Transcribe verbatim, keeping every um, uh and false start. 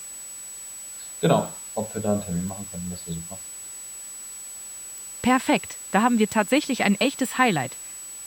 Genau, ob wir da 'n Termin machen könnten, das wäre super. Perfekt, da haben wir tatsächlich ein echtes Highlight.